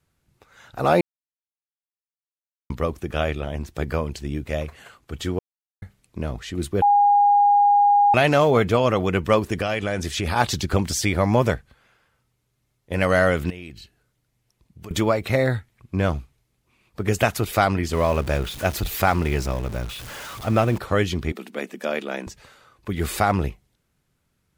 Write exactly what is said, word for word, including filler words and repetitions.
And I broke the guidelines by going to the U K, but do no, she was with. And I know her daughter would have broke the guidelines if she had to, to come to see her mother in her hour of need. But do I care? No. Because that's what families are all about. That's what family is all about. I'm not encouraging people to break the guidelines, but your family.